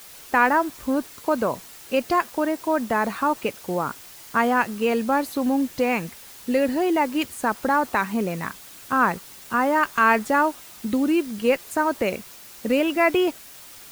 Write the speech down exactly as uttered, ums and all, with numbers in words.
ᱛᱟᱲᱟᱢ ᱯᱷᱟᱹᱫ ᱠᱚᱫᱚ ᱮᱴᱟᱜ ᱠᱚᱨᱮ ᱠᱚ ᱫᱟᱨᱦᱟᱣ ᱠᱮᱫ ᱠᱚᱣᱟ ᱾ ᱟᱭᱟᱜ ᱜᱮᱞᱵᱟᱨ ᱥᱩᱢᱩᱝ ᱴᱮᱝᱠ ᱞᱟᱹᱲᱦᱟᱹᱭ ᱞᱟᱹᱜᱤᱫ ᱥᱟᱯᱲᱟᱣ ᱛᱟᱦᱮᱸ ᱞᱮᱱᱟ ᱟᱨ ᱟᱭᱟᱜ ᱟᱨᱡᱟᱣ ᱫᱩᱨᱤᱵᱽ ᱜᱮᱫ ᱥᱟᱣᱛᱮ ᱨᱮᱞᱜᱟᱹᱰᱤ